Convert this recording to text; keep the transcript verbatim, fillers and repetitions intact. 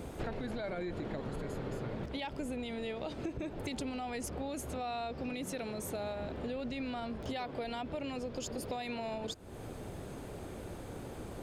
Kako izgleda raditi kao hostesa? Jako zanimljivo. Stičemo nova iskustva, komuniciramo sa ljudima. Jako je naporno zato što stojimo u